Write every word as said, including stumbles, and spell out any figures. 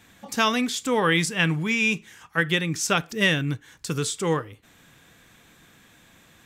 telling stories, and we are getting sucked in to the story.